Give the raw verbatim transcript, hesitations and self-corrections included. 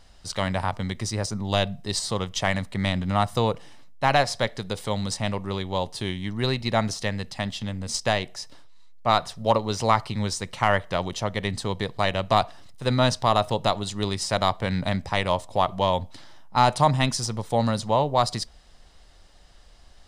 is going to happen because he hasn't led this sort of chain of command. And I thought that aspect of the film was handled really well too. You really did understand the tension and the stakes, but what it was lacking was the character, which I'll get into a bit later. But for the most part, I thought that was really set up and, and paid off quite well. Uh, Tom Hanks as a performer as well, whilst he's